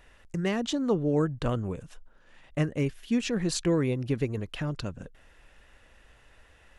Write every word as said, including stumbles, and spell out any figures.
Imagine the war done with, and a future historian giving an account of it.